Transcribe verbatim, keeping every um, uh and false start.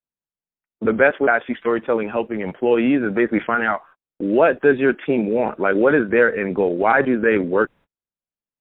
the best way I see storytelling helping employees is basically finding out what does your team want? Like, what is their end goal? Why do they work?